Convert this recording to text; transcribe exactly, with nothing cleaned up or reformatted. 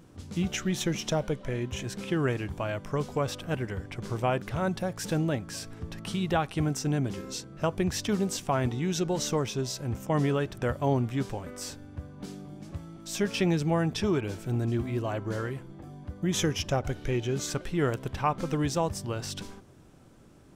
Each research topic page is curated by a ProQuest editor to provide context and links to key documents and images, helping students find usable sources and formulate their own viewpoints. Searching is more intuitive in the new eLibrary. Research topic pages appear at the top of the results list